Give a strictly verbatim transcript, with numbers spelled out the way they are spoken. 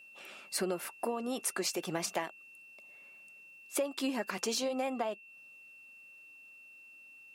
その復興に尽くしてきました。せんきゅうひゃくはちじゅうねんだい